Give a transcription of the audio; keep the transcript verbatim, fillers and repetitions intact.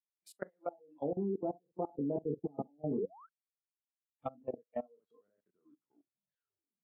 Only let us swap and let us swap only. Contact Alex or